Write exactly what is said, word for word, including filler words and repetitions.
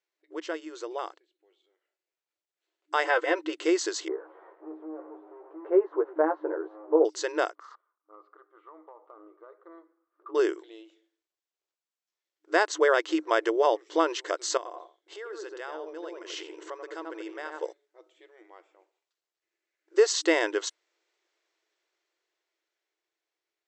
which I use a lot. I have empty cases here. Case with fasteners, bolts and nuts. Glue. That's where I keep my DeWalt plunge cut saw. Here is a dowel milling machine from the company Maffel. This stand of